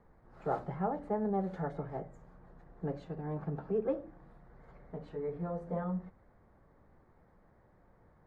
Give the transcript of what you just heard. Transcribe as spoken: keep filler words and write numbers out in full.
Drop the hallux and the metatarsal heads. Make sure they're in completely. Make sure your heel's down.